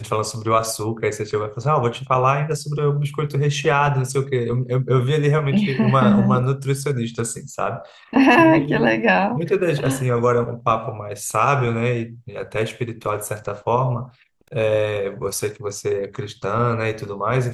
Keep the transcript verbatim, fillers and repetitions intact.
falando sobre o açúcar, aí você chegou e falou assim, ah, eu vou te falar ainda sobre o biscoito recheado, não sei o quê. Eu, eu, eu vi ali realmente uma, uma nutricionista, assim, sabe? Que E legal. muitas das, assim, agora é um papo mais sábio, né, e, e até espiritual de certa forma, é, você que você é cristã, né, e tudo mais,